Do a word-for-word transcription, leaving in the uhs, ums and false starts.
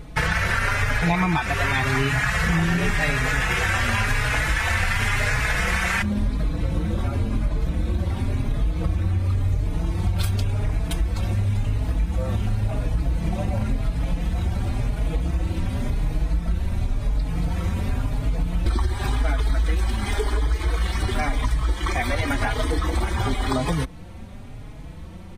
น้ำมันหมักก็จะมาตรงนี้ไม่ใช่แต่ไม่ได้มาจากเราก็มี